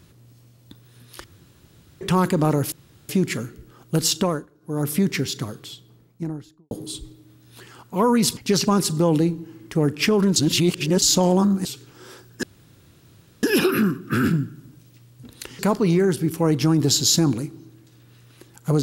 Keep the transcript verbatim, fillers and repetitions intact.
Talk about our future. Let's start where our future starts, in our schools. Our responsibility to our children's education is solemn. A couple of years before I joined this assembly,